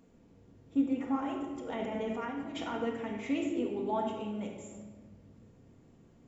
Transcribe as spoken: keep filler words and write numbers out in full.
He declined to identify which other countries it would launch in next.